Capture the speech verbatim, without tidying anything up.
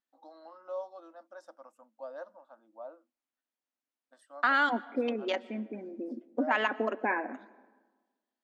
con un logo de una empresa, pero son cuadernos al igual. Ah, ok, ya te entendí. O sea, la portada.